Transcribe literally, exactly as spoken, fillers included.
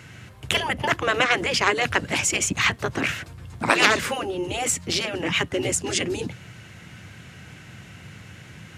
كلمة نقمة ما عندهاش علاقة بإحساسي حتى طرف. يعرفوني الناس، جاونا حتى ناس مجرمين